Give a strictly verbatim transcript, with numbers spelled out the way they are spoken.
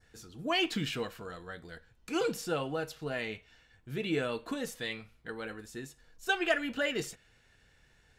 This is way too short for a regular Gunso Let's Play video quiz thing, or whatever this is. So we gotta replay this.